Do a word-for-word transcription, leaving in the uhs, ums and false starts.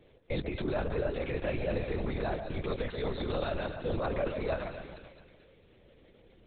El titular de la Secretaría de Seguridad y Protección Ciudadana, Omar García.